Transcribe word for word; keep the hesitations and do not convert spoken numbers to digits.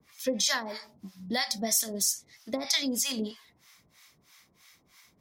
fragile blood vessels that are easily